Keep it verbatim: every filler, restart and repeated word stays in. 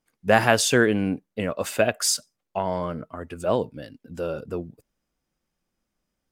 that has certain, you know, effects on our development. The the